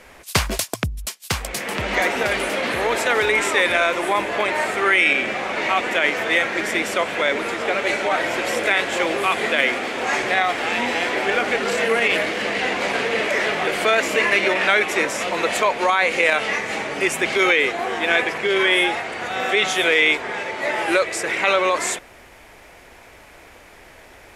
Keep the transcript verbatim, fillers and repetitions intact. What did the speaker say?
Okay, so we're also releasing uh, the one point three update for the N P C software, which is going to be quite a substantial update. Now, if we look at the screen, the first thing that you'll notice on the top right here is the G U I. You know, the G U I visually looks a hell of a lot